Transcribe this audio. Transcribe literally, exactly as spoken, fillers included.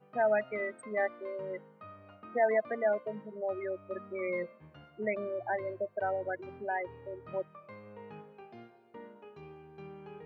chava que decía que se había peleado con su novio porque le había encontrado varios likes en fotos.